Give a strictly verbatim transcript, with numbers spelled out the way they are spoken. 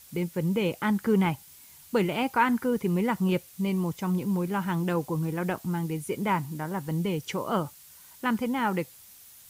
đến vấn đề an cư này. Bởi lẽ có an cư thì mới lạc nghiệp, nên một trong những mối lo hàng đầu của người lao động mang đến diễn đàn đó là vấn đề chỗ ở. Làm thế nào để